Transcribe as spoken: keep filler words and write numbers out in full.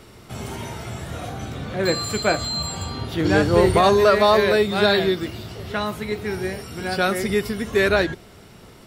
Evet, süper. Şimdi o vallahi, vallahi evet, güzel aynen. girdik. Şansı getirdi. Bülent Şansı Bey. getirdik de Eray.